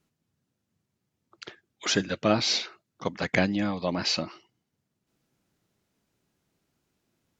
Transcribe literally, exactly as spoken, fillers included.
Ocell de pas, cop de canya o de maça.